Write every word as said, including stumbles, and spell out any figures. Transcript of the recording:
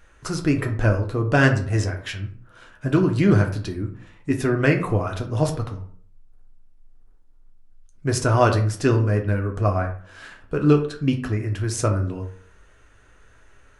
has been compelled to abandon his action, and all you have to do is to remain quiet at the hospital." Mister Harding still made no reply, but looked meekly into his son-in-law.